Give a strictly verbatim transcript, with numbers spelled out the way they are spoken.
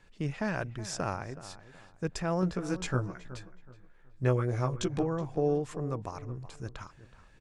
He had, besides, the talent of the termite, knowing how to bore a hole from the bottom to the top.